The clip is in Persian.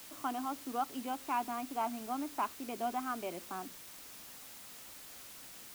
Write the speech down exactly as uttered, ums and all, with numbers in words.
خانه‌ها سوراخ ایجاد کرده‌اند که در هنگام سختی به داد هم برسند.